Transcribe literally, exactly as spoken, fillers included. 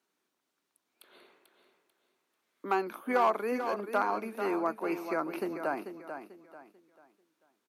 Mae'n chwiorydd yn dal i fyw a gweithio yn Llundain.